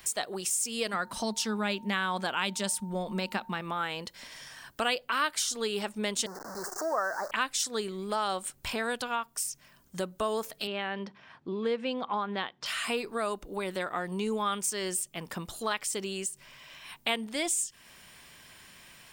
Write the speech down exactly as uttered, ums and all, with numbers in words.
that we see in our culture right now that I just won't make up my mind. But I actually have mentioned before, I actually love paradox, the both and, living on that tightrope where there are nuances and complexities. And this